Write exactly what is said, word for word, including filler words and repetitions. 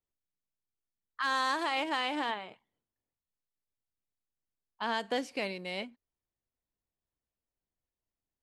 ああ、はいはいはい。ああ、確かにね。